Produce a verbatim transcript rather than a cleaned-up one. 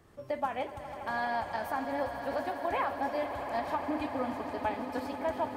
করতে পারেন, সানজিনে যোগাযোগ করে আপনাদের স্বপ্নটি পূরণ করতে পারেন, উচ্চশিক্ষার স্বপ্ন